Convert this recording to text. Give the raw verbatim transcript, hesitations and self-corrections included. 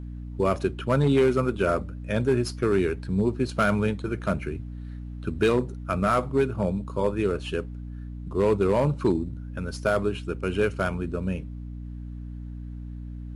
who after twenty years on the job ended his career to move his family into the country to build an off-grid home called the Earthship, grow their own food, and establish the Paget family domain.